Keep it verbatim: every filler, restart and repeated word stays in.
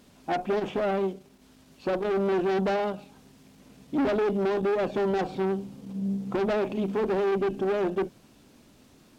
Appelons ça, ça va une maison basse. Il allait demander à son maçon, convaincre qu'il faudrait des toises de